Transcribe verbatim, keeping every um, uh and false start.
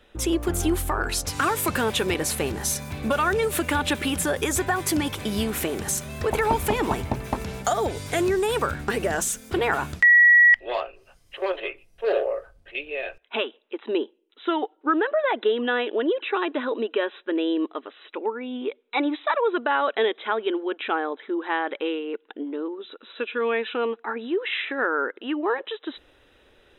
Tea puts you first. Our focaccia made us famous, but our new focaccia pizza is about to make you famous with your whole family. Oh, and your neighbor, I guess. Panera. one twenty-four p.m. Hey, it's me. So, remember that game night when you tried to help me guess the name of a story, and you said it was about an Italian woodchild who had a nose situation? Are you sure you weren't just a...